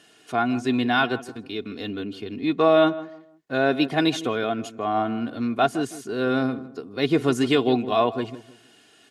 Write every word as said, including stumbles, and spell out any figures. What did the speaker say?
angefangen, Seminare zu geben in München über äh, wie kann ich Steuern sparen, ähm, was ist, äh, welche Versicherung brauche ich,